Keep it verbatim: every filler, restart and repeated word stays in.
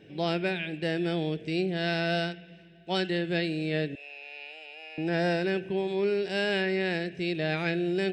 بعد موتها قد بينا لكم الآيات لعلكم